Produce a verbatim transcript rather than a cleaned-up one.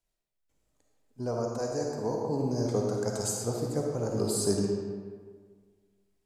La batalla acabó con una derrota catastrófica para los Celi.